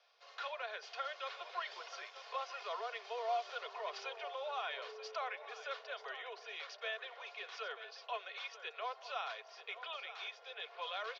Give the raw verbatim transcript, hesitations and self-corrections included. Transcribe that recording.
Coda has turned up the frequency. Buses are running more often across Central Ohio. Starting this September, you'll see expanded weekend service on the east and north sides, including Easton and Polaris